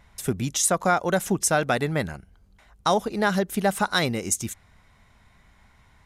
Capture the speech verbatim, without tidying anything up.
für Beachsoccer oder Futsal bei den Männern. Auch innerhalb vieler Vereine ist die